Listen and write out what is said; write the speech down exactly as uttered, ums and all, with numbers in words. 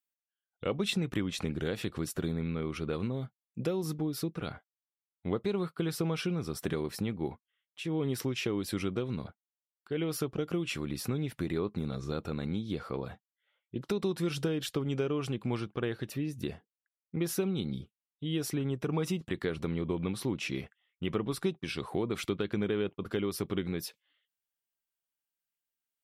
Обычный привычный график, выстроенный мной уже давно, дал сбой с утра. Во-первых, колесо машины застряло в снегу, чего не случалось уже давно. Колеса прокручивались, но ни вперед, ни назад она не ехала. И кто-то утверждает, что внедорожник может проехать везде. Без сомнений, если не тормозить при каждом неудобном случае, не пропускать пешеходов, что так и норовят под колеса прыгнуть.